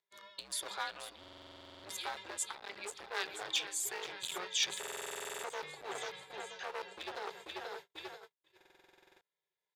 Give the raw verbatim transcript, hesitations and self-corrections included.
این سخنرانی از قبل از عملیات دریاچه سه اجرا شده. توکل توکل توکل